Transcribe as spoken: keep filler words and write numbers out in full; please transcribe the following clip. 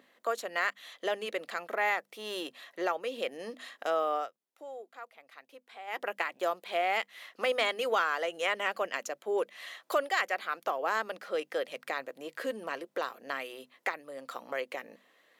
ก็ชนะแล้วนี่เป็นครั้งแรกที่เราไม่เห็นเอ่อผู้เข้าแข่งขันที่แพ้ประกาศยอมแพ้ไม่แมนนี่หว่าอะไรเงี้ยนะคนอาจจะพูดคนก็อาจจะถามต่อว่ามันเคยเกิดเหตุการณ์แบบนี้ขึ้นมาหรือเปล่าในการเมืองของอเมริกัน